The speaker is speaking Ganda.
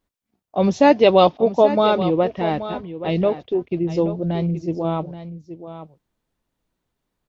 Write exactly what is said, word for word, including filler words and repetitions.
Omusajja bw'afuuka omwami oba taata alina okutuukiriza obuvunaanyizibwa bwe.